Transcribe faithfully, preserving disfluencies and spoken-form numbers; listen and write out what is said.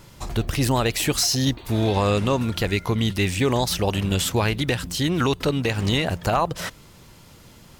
De prison avec sursis pour un homme qui avait commis des violences lors d'une soirée libertine l'automne dernier à Tarbes.